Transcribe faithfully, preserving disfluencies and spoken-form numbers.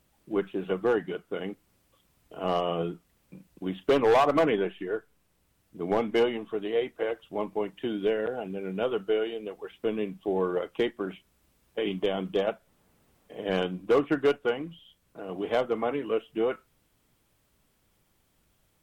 which is a very good thing. Uh, we spent a lot of money this year. The one billion dollars for the Apex, one point two there, and then another billion that we're spending for uh, Capers paying down debt. And those are good things. Uh, we have the money. Let's do it.